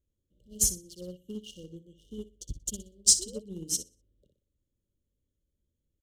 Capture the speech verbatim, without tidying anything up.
The persons were featured in the hit themes to the music.